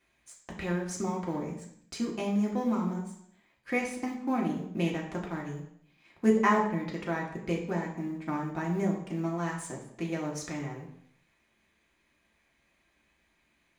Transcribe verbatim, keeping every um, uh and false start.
A pair of small boys, two amiable mammas, Chris and Corny, made up the party, with Abner to drive the big wagon drawn by Milk and Molasses, the yellow span.